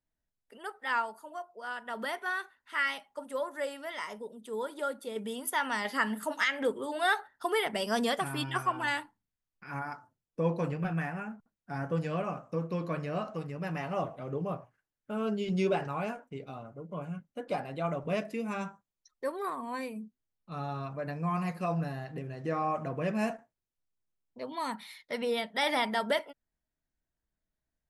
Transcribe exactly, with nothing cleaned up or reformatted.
Cái lúc đầu không có ờ, đầu bếp á, hai công chúa Ri với lại quận chúa vô chế biến sao mà thành không ăn được luôn á. Không biết là bạn có nhớ tập phim đó không À, ha? à tôi còn nhớ mang máng á. À tôi nhớ rồi, tôi tôi còn nhớ, tôi nhớ mang máng rồi. Ờ, đúng rồi. Ờ, như như bạn nói á thì ờ đúng rồi ha. Tất cả là do đầu bếp chứ ha. Đúng rồi. Ờ, vậy là ngon hay không là đều là do đầu bếp hết. Đúng rồi, tại vì đây là đầu bếp